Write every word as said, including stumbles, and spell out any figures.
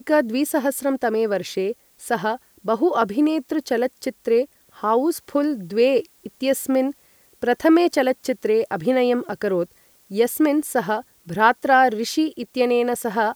द्विसहस्रं तमे वर्षे सः बहु अभिनेतृ चलच्चित्रे हाउसफुल् द्वे इत्यस्मिन् प्रथमे चलच्चित्रे अभिनयम् अकरोत्, यस्मिन् सः भ्रात्रा ऋषि इत्यनेन सह